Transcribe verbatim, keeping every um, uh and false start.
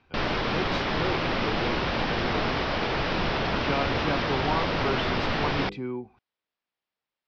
John chapter one, verses twenty-two